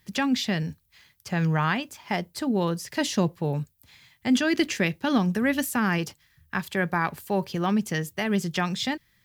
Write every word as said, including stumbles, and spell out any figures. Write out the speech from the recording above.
the junction. Turn right, head towards Kashopo. Enjoy the trip along the riverside. After about four kilometres, there is a junction.